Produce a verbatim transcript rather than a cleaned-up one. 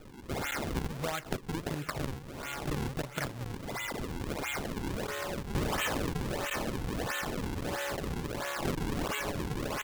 what we can call the brain.